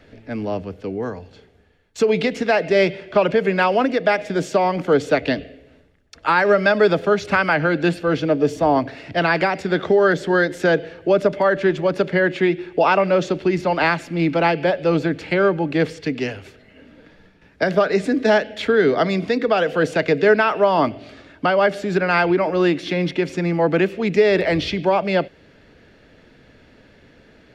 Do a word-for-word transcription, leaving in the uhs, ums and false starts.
in love with the world. So we get to that day called Epiphany. Now I want to get back to the song for a second. I remember the first time I heard this version of the song, and I got to the chorus where it said, what's a partridge, what's a pear tree? Well, I don't know, so please don't ask me, but I bet those are terrible gifts to give. And I thought, isn't that true? I mean, think about it for a second. They're not wrong. My wife, Susan, and I, we don't really exchange gifts anymore, but if we did, and she brought me a